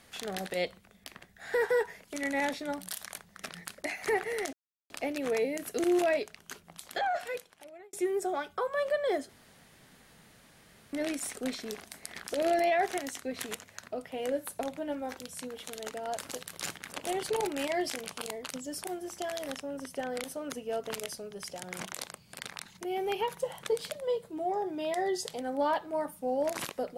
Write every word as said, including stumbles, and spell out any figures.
International bit. International. Anyways, ooh, I, uh, I, when I see these, I'm like, oh my goodness, really squishy. Oh, they are kind of squishy. Okay, let's open them up and see which one I got. But there's no mares in here, because this one's a stallion, this one's a stallion, this one's a gelding, this one's a stallion. Man, they have to, they should make more mares and a lot more foals, but